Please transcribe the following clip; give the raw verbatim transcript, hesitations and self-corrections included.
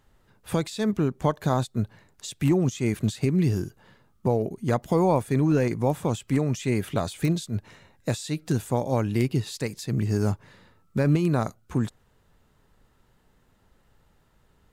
For eksempel podcasten Spionchefens Hemmelighed, hvor jeg prøver at finde ud af, hvorfor spionchef Lars Findsen er sigtet for at lække statshemmeligheder. Hvad mener politiet?